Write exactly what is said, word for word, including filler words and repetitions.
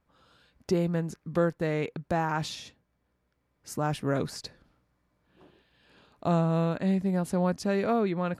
Damon's birthday bash slash roast. Uh, anything else I want to tell you? Oh, you want to